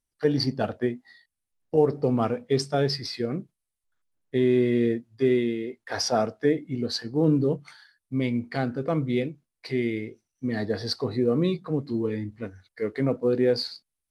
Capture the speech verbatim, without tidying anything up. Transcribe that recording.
felicitarte por tomar esta decisión eh, de casarte, y lo segundo, me encanta también que me hayas escogido a mí como tu wedding planner. Creo que no podrías